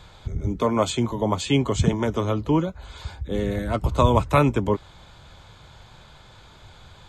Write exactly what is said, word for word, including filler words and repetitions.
en torno a cinco coma cinco o seis metros de altura. Eh, ha costado bastante porque